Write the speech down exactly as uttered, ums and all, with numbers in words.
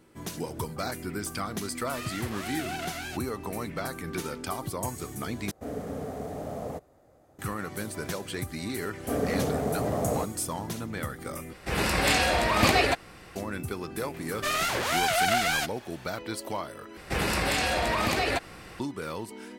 Welcome back to this Timeless Tracks You in Review. We are going back into the top songs of nineteen current events that helped shape the year and the number one song in America. Born in Philadelphia, grew up singing in a local Baptist choir. Bluebells